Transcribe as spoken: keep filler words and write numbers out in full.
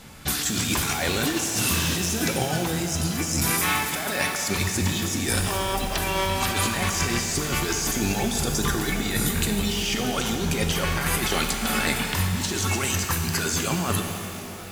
To the islands isn't always easy. FedEx makes it easier. With next day service to most of the Caribbean, you can be sure you'll get your package on time, which is great because your mother